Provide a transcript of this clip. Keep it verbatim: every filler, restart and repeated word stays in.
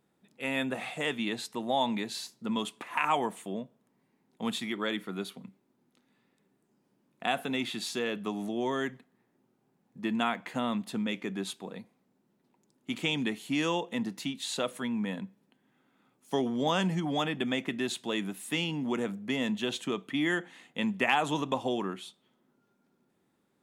and the heaviest, the longest, the most powerful. I want you to get ready for this one. Athanasius said, the Lord did not come to make a display. He came to heal and to teach suffering men. For one who wanted to make a display, the thing would have been just to appear and dazzle the beholders.